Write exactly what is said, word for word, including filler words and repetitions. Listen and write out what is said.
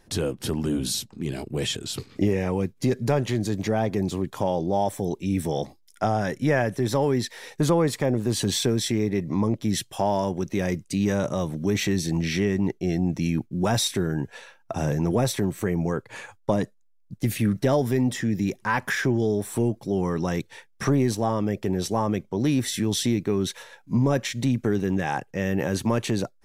to to lose, you know, wishes. Yeah, what D- Dungeons and Dragons would call lawful evil. Uh, yeah, there's always there's always kind of this associated monkey's paw with the idea of wishes and jinn in the Western uh, in the Western framework. But if you delve into the actual folklore, like pre-Islamic and Islamic beliefs, you'll see it goes much deeper than that. And as much as